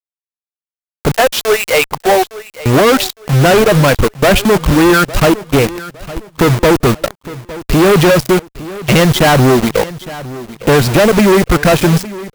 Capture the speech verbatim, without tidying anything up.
Potentially a, quote, worst night of my professional career type game for both of them, T O Joseph and Chad Rubio. There's gonna be repercussions,